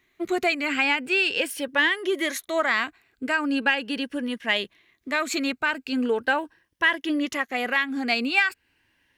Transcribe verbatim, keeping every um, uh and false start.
आं फोथायनो हाया दि एसेबां गिदिर स्ट'रआ गावनि बायगिरिफोरनिफ्राय गावसिनि पार्किं ल'टआव पार्किंनि थाखाय रां होनायनि आसा खालामो!